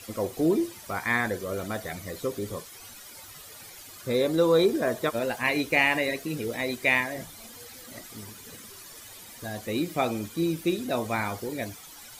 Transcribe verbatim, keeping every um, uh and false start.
con cầu cuối, và A được gọi là ma trận hệ số kỹ thuật. Thì em lưu ý là trong gọi là a i ca đây, ký hiệu a i ca đấy, là tỷ phần chi phí đầu vào của ngành